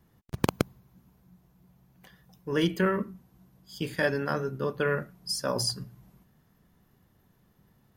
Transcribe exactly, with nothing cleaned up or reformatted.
Later he had another daughter, Celson.